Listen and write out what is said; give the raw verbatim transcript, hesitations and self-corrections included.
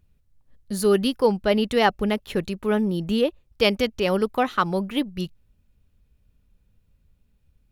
যদি কোম্পানীটোৱে আপোনাক ক্ষতিপূৰণ নিদিয়ে তেন্তে তেওঁলোকৰ সামগ্ৰী বিক্ৰী